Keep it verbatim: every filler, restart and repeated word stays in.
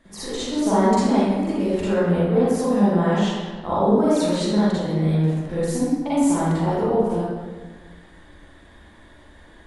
Switches designed to make the gift a remembrance or homage are always written under the name of the person and signed by the author.